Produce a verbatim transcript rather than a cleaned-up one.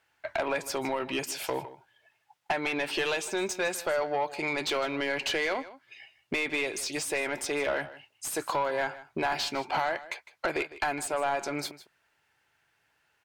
a little more beautiful. I mean, if you're listening to this while walking the John Muir Trail, maybe it's Yosemite or Sequoia National Park or the Ansel Adams